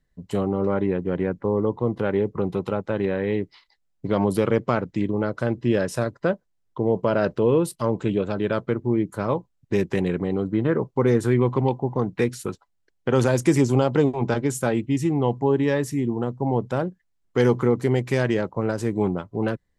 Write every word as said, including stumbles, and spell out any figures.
Yo no lo haría, yo haría todo lo contrario, de pronto trataría de, digamos, de repartir una cantidad exacta como para todos, aunque yo saliera perjudicado de tener menos dinero. Por eso digo como con contextos. Pero sabes que si es una pregunta que está difícil, no podría decidir una como tal, pero creo que me quedaría con la segunda, una